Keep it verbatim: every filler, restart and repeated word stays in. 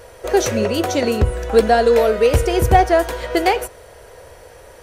Kashmiri chili. Vindaloo always tastes better. The next